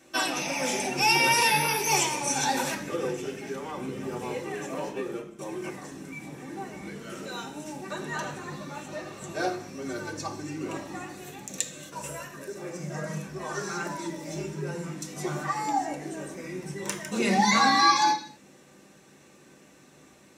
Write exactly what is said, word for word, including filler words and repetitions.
Ja, men uh, den tager vi lige med. Ja.